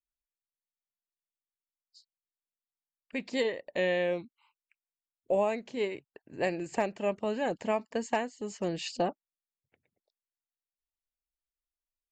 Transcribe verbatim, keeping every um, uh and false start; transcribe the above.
Peki eee, o anki yani sen Trump olacaksın ya, Trump da sensin sonuçta.